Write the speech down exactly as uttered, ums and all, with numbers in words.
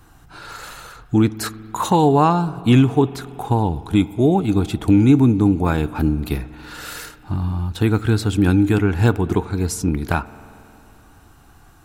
우리 특허와 일 호 특허 그리고 이것이 독립운동과의 관계, 어, 저희가 그래서 좀 연결을 해보도록 하겠습니다.